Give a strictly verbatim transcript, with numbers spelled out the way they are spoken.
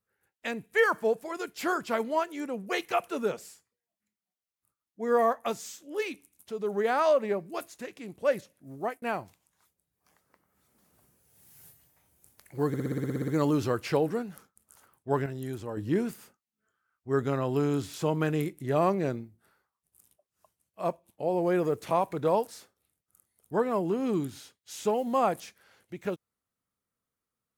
and fearful for the church. I want you to wake up to this. We are asleep to the reality of what's taking place right now. We're going to lose our children. We're going to use our youth. We're going to lose so many young and up all the way to the top adults. We're going to lose so much because